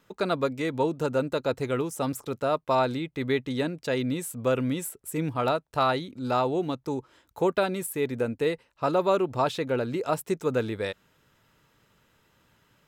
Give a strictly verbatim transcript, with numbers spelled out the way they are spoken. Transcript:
ಅಶೋಕನ ಬಗ್ಗೆ ಬೌದ್ಧ ದಂತಕಥೆಗಳು ಸಂಸ್ಕೃತ, ಪಾಲಿ, Tibetan, Chinese, Burmese, Sinhala, Thai, Lao ಮತ್ತು ಖೋಟಾನೀಸ್ ಸೇರಿದಂತೆ ಹಲವಾರು ಭಾಷೆಗಳಲ್ಲಿ ಅಸ್ತಿತ್ವದಲ್ಲಿವೆ.